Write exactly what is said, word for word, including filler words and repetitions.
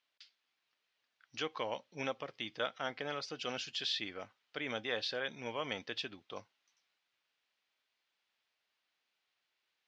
Giocò una partita anche nella stagione successiva, prima di essere nuovamente ceduto.